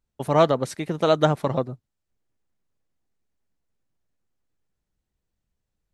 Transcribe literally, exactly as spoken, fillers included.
وفرهدة، بس كده كده طلعت دهب فرهدة.